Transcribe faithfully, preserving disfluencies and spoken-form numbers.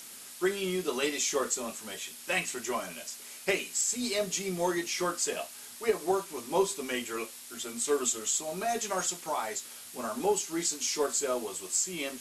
bringing you the latest short sale information. Thanks for joining us. Hey, C M G Mortgage Short Sale. We have worked with most of the major lenders and servicers, so imagine our surprise when our most recent short sale was with C M